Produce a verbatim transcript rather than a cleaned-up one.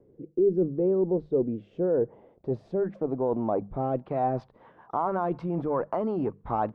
It is available, so be sure to search for the Golden Mike Podcast on iTunes or any podcast